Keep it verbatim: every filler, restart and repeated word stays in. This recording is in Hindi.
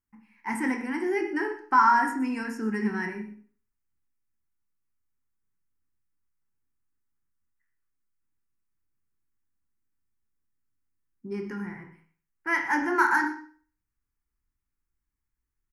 ऐसा लगेगा ना जैसे इतना पास में ही और सूरज हमारे। ये तो है। पर एकदम अ-